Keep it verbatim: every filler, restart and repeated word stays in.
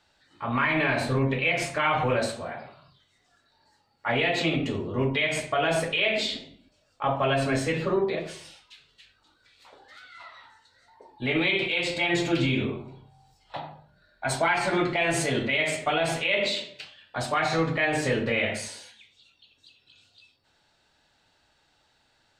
minus root x का whole square H into root x plus H, अब plus में सिर्फ root x, limit x tends to zero, square से root cancel तो x plus H, square से root cancel तो x,